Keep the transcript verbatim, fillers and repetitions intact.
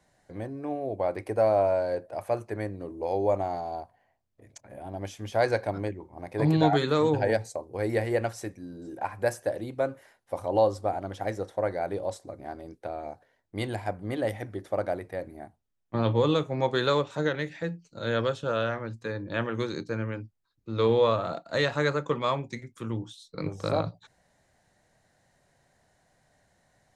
منه وبعد كده اتقفلت منه، اللي هو انا انا مش مش عايز اكمله، انا كده كده هم عارف ايه اللي بيلاقوا هيحصل، وهي هي نفس الاحداث تقريبا. فخلاص بقى انا مش عايز اتفرج عليه اصلا. يعني انت مين اللي حب مين اللي هيحب يتفرج عليه تاني يعني؟ انا بقول لك هما بيلاقوا الحاجة نجحت يا باشا، يعمل تاني، يعمل جزء تاني منه. اللي هو اي حاجة تاكل معاهم تجيب فلوس انت. بالظبط.